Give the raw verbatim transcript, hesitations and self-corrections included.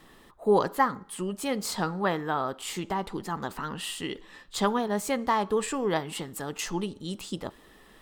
火葬逐渐成为了取代土葬的方式，成为了现代多数人选择处理遗体的